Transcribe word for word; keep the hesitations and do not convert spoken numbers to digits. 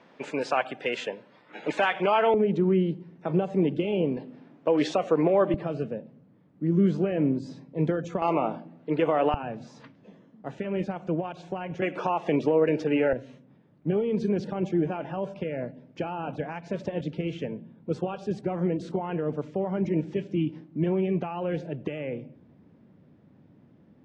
from this occupation. In fact, not only do we have nothing to gain, but we suffer more because of it. We lose limbs, endure trauma, and give our lives. Our families have to watch flag-draped coffins lowered into the earth. Millions in this country without health care, jobs, or access to education must watch this government squander over four hundred fifty million dollars a day